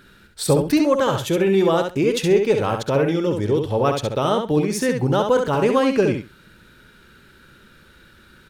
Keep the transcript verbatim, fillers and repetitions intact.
સૌથી મોટા આશ્ચર્યની વાત એ છે કે રાજકારણીઓનો વિરોધ હોવા છતાં પોલીસે ગુના પર કાર્યવાહી કરી.